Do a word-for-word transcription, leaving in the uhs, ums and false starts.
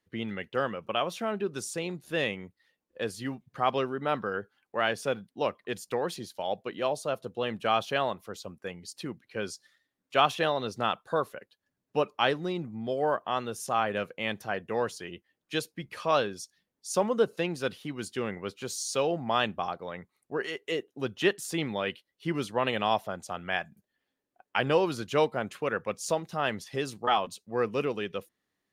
being McDermott, but I was trying to do the same thing as you probably remember, where I said, look, it's Dorsey's fault, but you also have to blame Josh Allen for some things too, because Josh Allen is not perfect. But I leaned more on the side of anti-Dorsey just because some of the things that he was doing was just so mind-boggling, where it, it legit seemed like he was running an offense on Madden. I know it was a joke on Twitter, but sometimes his routes were literally the